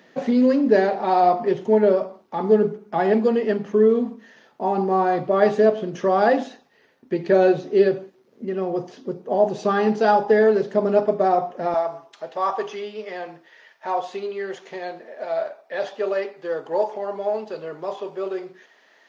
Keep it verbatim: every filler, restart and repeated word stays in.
Feeling that uh, it's going to, I'm going to, I am going to improve on my biceps and tris, because if, you know, with, with all the science out there that's coming up about uh, autophagy and how seniors can uh, escalate their growth hormones and their muscle building